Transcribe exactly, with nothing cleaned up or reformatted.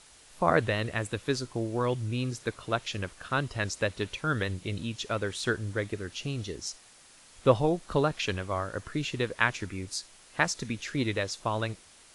Far then as the physical world means the collection of contents that determine in each other certain regular changes, the whole collection of our appreciative attributes has to be treated as falling